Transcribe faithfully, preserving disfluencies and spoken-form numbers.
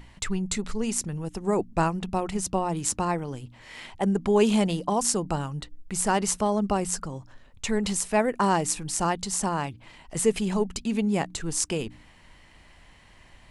between two policemen with a rope bound about his body spirally, and the boy Henny, also bound, beside his fallen bicycle, turned his ferret eyes from side to side, as if he hoped even yet to escape.